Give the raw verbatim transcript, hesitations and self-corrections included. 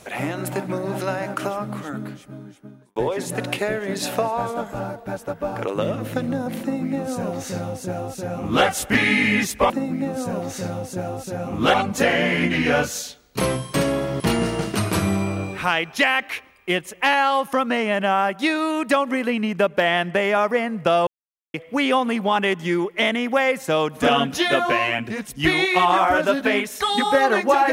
But hands that move like clockwork, voice that carries far, got a love for nothing else. Let's be spontaneous. Hi, Jack. It's Al from A and R. You don't really need the band. They are in the way. We only wanted you anyway, so dump the band. You are the face. You better watch.